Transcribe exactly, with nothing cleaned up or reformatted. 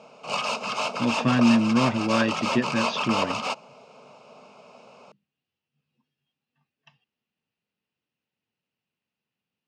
I'll phone them right away to get that story.